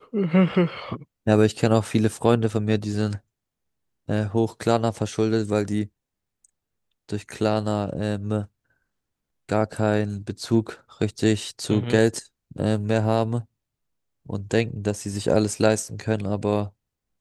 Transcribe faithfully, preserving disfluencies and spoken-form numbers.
Ja, aber ich kenne auch viele Freunde von mir, die sind äh, hoch Klarna verschuldet, weil die durch Klarna ähm, gar keinen Bezug richtig zu Mhm. Geld äh, mehr haben und denken, dass sie sich alles leisten können, aber